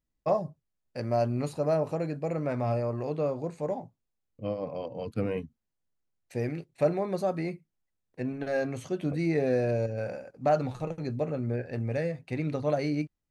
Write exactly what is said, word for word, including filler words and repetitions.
اه. اما النسخه بقى خرجت بره، ما ما هي الاوضه غرفه رعب. اه اه اه تمام. فاهمني؟ فالمهم يا صاحبي ايه، ان نسخته دي آه، بعد ما خرجت بره الم- المرايه، كريم ده طالع ايه